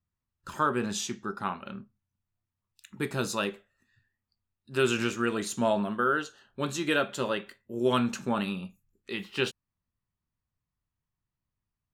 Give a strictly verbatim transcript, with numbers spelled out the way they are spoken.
carbon is super common. Because, like, those are just really small numbers. Once you get up to, like, one twenty, it's just